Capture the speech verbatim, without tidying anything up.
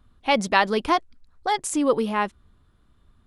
Head's badly cut. Let's see what we have.